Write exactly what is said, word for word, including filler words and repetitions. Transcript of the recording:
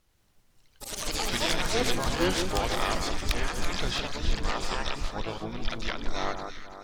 Für die einzelne Sportart sind sehr unterschiedliche Maße und Anforderungen an die Anlagen